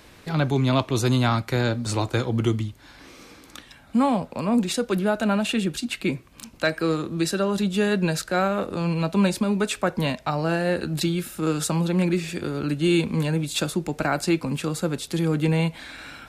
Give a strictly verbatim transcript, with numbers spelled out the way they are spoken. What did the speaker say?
A nebo měla Plzeň nějaké zlaté období? No, ono, když se podíváte na naše žebříčky, tak by se dalo říct, že dneska na tom nejsme vůbec špatně, ale dřív samozřejmě, když lidi měli víc času po práci, končilo se ve čtyři hodiny,